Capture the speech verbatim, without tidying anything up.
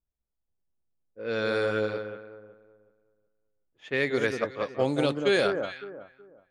Ee, Şeye göre hesapla. on gün atıyor ya.